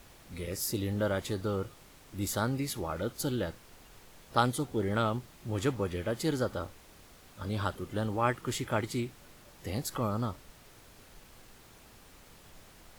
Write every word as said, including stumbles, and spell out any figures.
Gas सिलिंडराचे दर दिसान दीस वाडत चल्ल्यात. तांचो परिणाम म्हज्या बजेटाचेर जाता आनी हातूंतल्यान वाट कशी काडची तेंच कळना.